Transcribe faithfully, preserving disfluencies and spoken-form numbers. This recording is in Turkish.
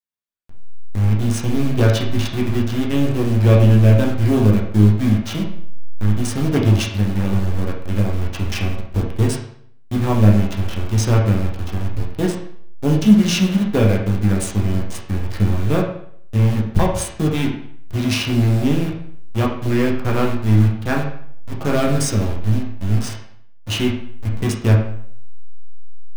insanın gerçekleştirebileceği en zor mücadelelerden biri olarak gördüğü için insanı da geliştiren bir alan olarak ele almaya çalışan bir podcast, ilham vermeye çalışan, cesaret vermeye çalışan bir podcast. Onun için girişimcilikle alakalı biraz sormak istiyorum şu anda. E, Pub Story girişimini yapmaya karar verirken bu kararı nasıl aldınız? Bir şey, bir test yap.